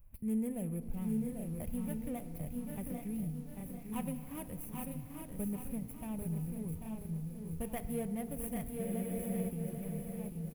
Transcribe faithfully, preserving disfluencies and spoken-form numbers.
Nililo replied that he recollected as a dream having had a sister when the prince found him in the wood, but that he had never sent the letters.